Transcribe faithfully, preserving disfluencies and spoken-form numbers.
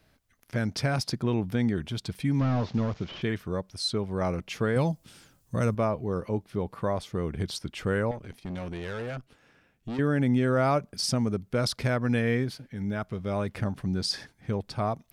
Fantastic little vineyard just a few miles north of Schaefer up the Silverado Trail, right about where Oakville Crossroad hits the trail, if you know the area. Year in and year out, some of the best Cabernets in Napa Valley come from this hilltop.